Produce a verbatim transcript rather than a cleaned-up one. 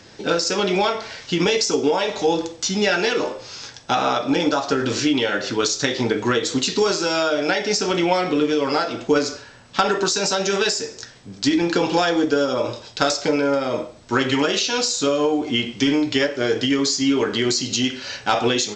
Uh, seventy-one, he makes a wine called Tignanello, uh, named after the vineyard he was taking the grapes, which it was uh, in nineteen seventy-one, believe it or not, it was one hundred percent Sangiovese. Didn't comply with the Tuscan uh, regulations, so it didn't get a D O C or D O C G appellation.